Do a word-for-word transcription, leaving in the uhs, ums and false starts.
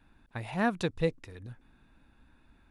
I have depicted